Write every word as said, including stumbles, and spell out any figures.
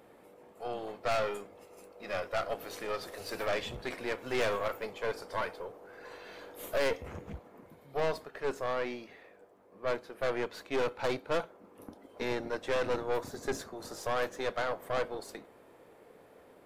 although, you know, that obviously was a consideration, particularly if Leo, I think, chose the title. It was because I wrote a very obscure paper in the Journal of the Royal Statistical Society about five or six